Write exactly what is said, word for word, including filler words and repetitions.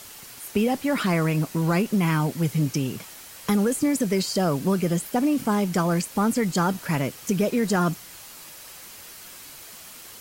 Speed up your hiring right now with Indeed. And listeners of this show will get a seventy-five dollars sponsored job credit to get your job